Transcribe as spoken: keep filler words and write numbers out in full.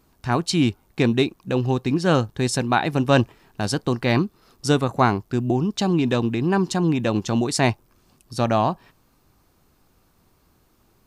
tháo chì, kiểm định, đồng hồ tính giờ, thuê sân bãi vân vân là rất tốn kém, rơi vào khoảng từ bốn trăm nghìn đồng đến năm trăm nghìn đồng cho mỗi xe. Do đó,